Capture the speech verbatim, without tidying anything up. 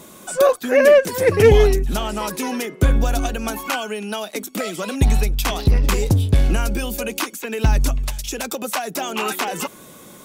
So crazy. Nah, nah, do make bread while the other man snoring. Now it explains why them niggas ain't charting, bitch. Nine bills for the kicks and they light up. Should I couple size down or a size up?